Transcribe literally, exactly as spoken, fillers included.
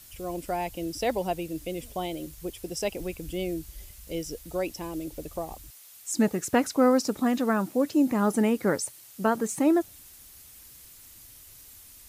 We're on track, and several have even finished planting, which for the second week of June is great timing for the crop. Smith expects growers to plant around fourteen thousand acres, about the same as